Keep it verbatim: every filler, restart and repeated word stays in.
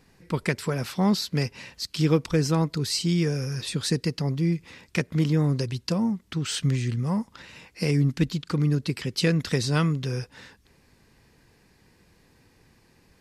pour quatre fois la France, mais ce qui représente aussi euh, sur cette étendue quatre millions d'habitants, tous musulmans, et une petite communauté chrétienne très humble de